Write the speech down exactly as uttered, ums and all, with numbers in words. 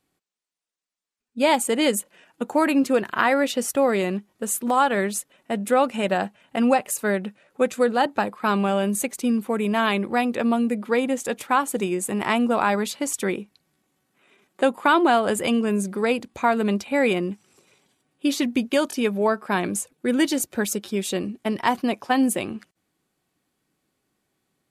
Yes, it is. According to an Irish historian, the slaughters at Drogheda and Wexford, which were led by Cromwell in sixteen forty-nine, ranked among the greatest atrocities in Anglo-Irish history. Though Cromwell is England's great parliamentarian, he should be guilty of war crimes, religious persecution, and ethnic cleansing.